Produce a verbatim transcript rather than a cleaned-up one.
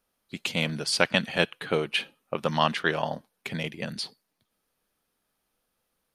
became the second head coach of the Montreal Canadiens.